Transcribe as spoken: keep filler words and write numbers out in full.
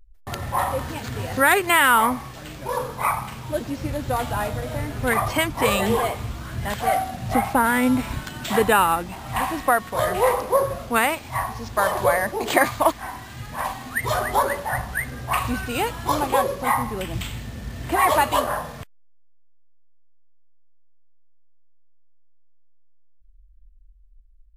They can't see us. Right now. Look, you see those dog's eyes right there? We're attempting That's it. That's it. to find the dog. This is barbed wire. What? This is barbed wire. Be careful. Do you see it? Oh my gosh, it's so creepy looking. Come here, puppy.